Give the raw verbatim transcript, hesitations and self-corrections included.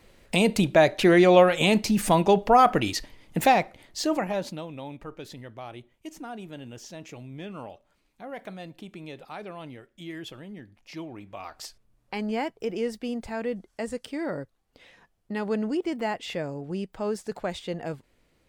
antibacterial or antifungal properties. In fact, silver has no known purpose in your body. It's not even an essential mineral. I recommend keeping it either on your ears or in your jewelry box. And yet it is being touted as a cure. Now, when we did that show, we posed the question of